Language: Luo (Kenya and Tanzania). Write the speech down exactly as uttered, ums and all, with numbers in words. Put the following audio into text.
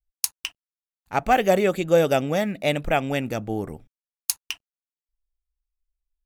apar gariyo kigoyo gang'wen en prang'wen gaboro.